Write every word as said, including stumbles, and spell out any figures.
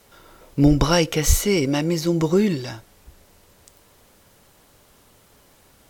Mon bras est cassé et ma maison brûle.